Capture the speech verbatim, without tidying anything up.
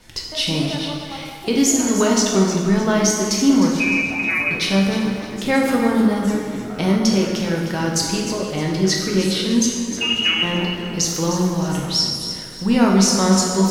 to change. It is in the West where we realize the teamwork, each other, care for one another, and take care of God's people and His creations and His flowing waters. We are responsible